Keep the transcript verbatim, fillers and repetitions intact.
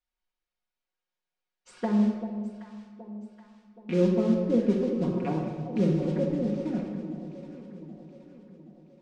三、刘邦借助不小了，也没个对象。